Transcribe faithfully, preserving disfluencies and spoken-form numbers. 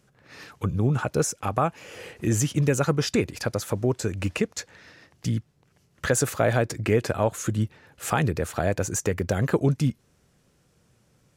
Und nun hat es aber sich in der Sache bestätigt, hat das Verbot gekippt. Die Pressefreiheit gelte auch für die Feinde der Freiheit. Das ist der Gedanke. Und die